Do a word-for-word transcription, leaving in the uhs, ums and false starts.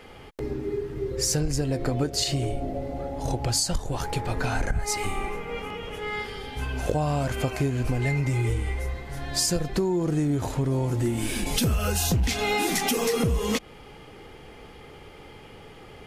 سلزله کبد شي خو په سخت وخت کې پکار راځي خوار فقیر ملنګ دی وي سرتور دی وي خورور دی وي